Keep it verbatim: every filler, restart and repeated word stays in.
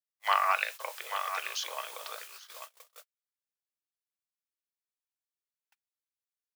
Male, proprio, male, delusione, guarda, delusione, guarda.